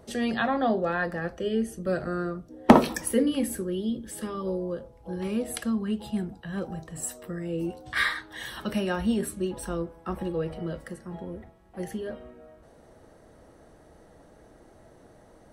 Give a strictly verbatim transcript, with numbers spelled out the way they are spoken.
string. I don't know why I got this, but um Sydney is asleep, so let's go wake him up with the spray. Okay, y'all, he is asleep, so I'm finna go wake him up because I'm bored. Is he up?